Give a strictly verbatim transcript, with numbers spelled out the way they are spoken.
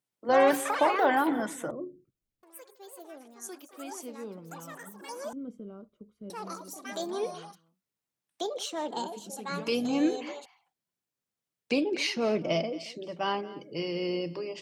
Lara sporla aran nasıl? Havuza gitmeyi seviyorum ya. Havuza gitmeyi seviyorum ya. Sizin mesela çok sevdiğiniz bir spor var Benim mı? benim şöyle şimdi ben Benim e, benim şöyle şimdi ben e, bu